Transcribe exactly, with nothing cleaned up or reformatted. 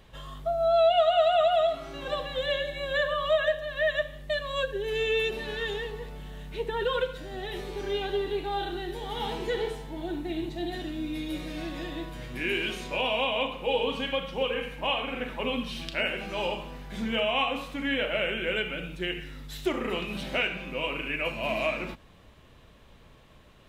Maggiore far con un cenno gli astri e gli elementi strungendo rinnovar